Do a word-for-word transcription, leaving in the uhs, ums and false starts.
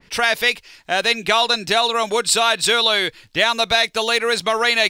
Traffic, uh, then Golden Delta and Woodside Zulu. Down the back, the leader is Marina.